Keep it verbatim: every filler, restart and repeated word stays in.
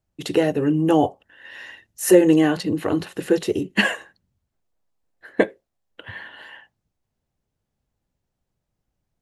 together and not zoning out in front of the footy.